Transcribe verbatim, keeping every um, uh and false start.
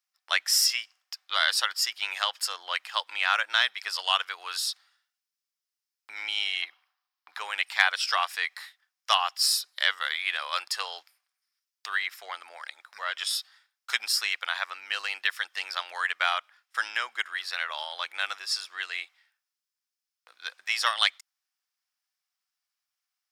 like, seeked, I started seeking help to, like, help me out at night, because a lot of it was me going to catastrophic thoughts, ever, you know, until three, four in the morning, where I just couldn't sleep, and I have a million different things I'm worried about for no good reason at all. Like, none of this is really, these aren't, like,